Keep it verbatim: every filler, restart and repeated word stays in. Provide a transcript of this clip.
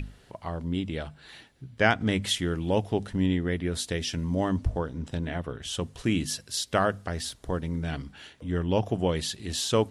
our media, that makes your local community radio station more important than ever. So please start by supporting them. Your local voice is so